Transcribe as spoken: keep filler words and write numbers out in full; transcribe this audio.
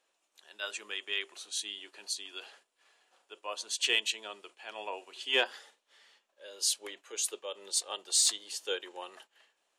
And as you may be able to see, you can see the, the buttons changing on the panel over here as we push the buttons on the C thirty-one